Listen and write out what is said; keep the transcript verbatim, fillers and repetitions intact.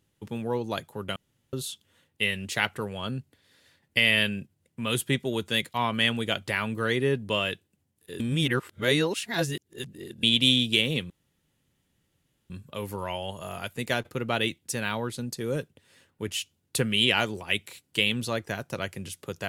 open world like Cordon was in chapter one. And most people would think, oh man, we got downgraded, but Meter Rail has a meaty game overall. Uh, I think I'd put about eight, ten hours into it, which to me, I like games like that, that I can just put that